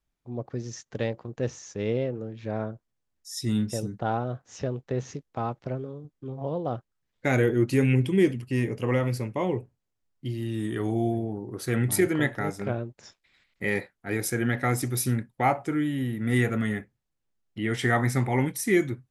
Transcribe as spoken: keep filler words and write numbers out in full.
alguma coisa estranha acontecendo, já Sim, sim. tentar se antecipar para não, não rolar. Cara, eu, eu tinha muito medo, porque eu trabalhava em São Paulo e eu, eu saía muito Lá é cedo da minha casa, né? complicado. É, aí eu saía da minha casa, tipo assim, quatro e meia da manhã. E eu chegava em São Paulo muito cedo.